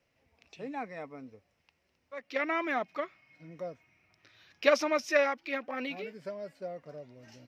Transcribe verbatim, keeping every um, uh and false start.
ठीक ना गया अपन तो। क्या नाम है आपका? शंकर। क्या समस्या है आपके यहाँ पानी की? पानी की समस्या खराब हो गई।